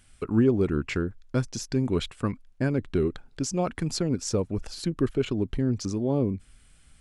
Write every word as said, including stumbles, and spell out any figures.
But real literature, as distinguished from anecdote, does not concern itself with superficial appearances alone.